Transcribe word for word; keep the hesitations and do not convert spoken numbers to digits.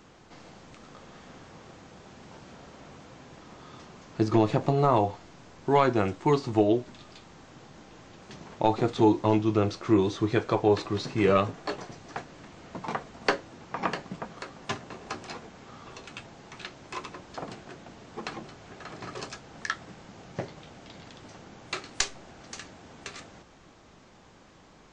It's gonna happen now. Right then, first of all, I'll have to undo them screws. We have a couple of screws here.